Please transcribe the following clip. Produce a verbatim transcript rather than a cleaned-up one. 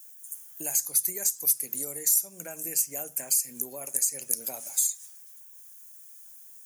Las costillas posteriores son grandes y altas en lugar de ser delgadas.